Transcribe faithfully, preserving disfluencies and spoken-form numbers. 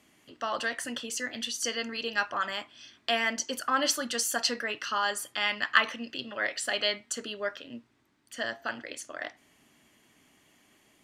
Baldric's in case you're interested in reading up on it, and it's honestly just such a great cause, and I couldn't be more excited to be working to fundraise for it.